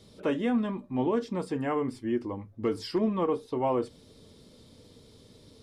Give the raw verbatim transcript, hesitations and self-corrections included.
Таємним молочно-синявим світлом безшумно розсувалось